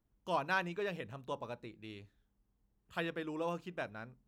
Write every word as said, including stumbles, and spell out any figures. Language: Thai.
ก่อนหน้านี้ก็ยังเห็นทำตัวปกติดีใครจะไปรู้แล้วว่าคิดแบบนั้น